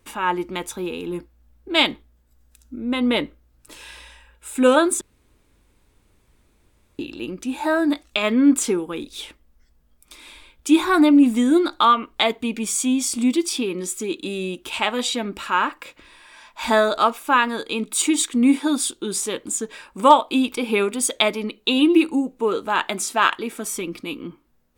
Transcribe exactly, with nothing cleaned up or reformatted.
farligt materiale. Men, men, men. Flådens afdeling, de havde en anden teori. De havde nemlig viden om, at B B C's lyttetjeneste i Caversham Park havde opfanget en tysk nyhedsudsendelse, hvor i det hævdes, at en enlig ubåd var ansvarlig for sænkningen.